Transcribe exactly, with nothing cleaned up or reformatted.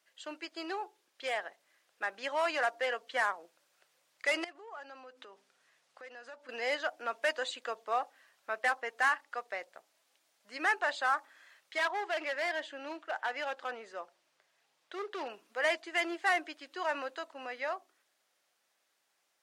Son petit nom, Pierre, ma biro io l'appello Piaro. Che ne vu hanno moto. Quei no giapponese non peto scicopò, ma per petà copeto. Di man pascià, Piaro venne vedere son oncle a Virotroniso. Tonton, volais-tu venir faire un petit tour à moto comme io?